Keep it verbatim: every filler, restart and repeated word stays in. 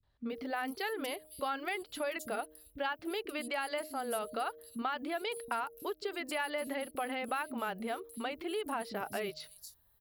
मिथिलाञ्चलमे कॉन्वेंट छोड़ि कऽ प्राथमिक विद्यालयसँ लऽ कऽ माध्यमिक आ उच्च विद्यालय धरि पढ़यबाक माध्यम मैथिली भाषा अछि।